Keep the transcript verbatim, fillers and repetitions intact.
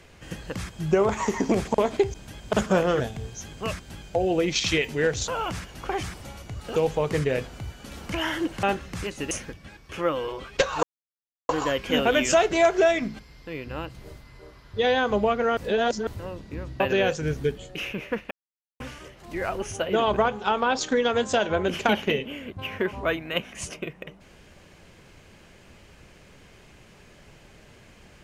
Do what? Holy shit, we're so, so fucking dead. Um, yes it is. Bro. What did I tell you? I'm inside the airplane! No you're not. Yeah, yeah, I'm walking around. Uh, oh, you're off the ass of this bitch. You're outside. No, right, I'm off screen, I'm inside of it, I'm in the cockpit. You're right next to it.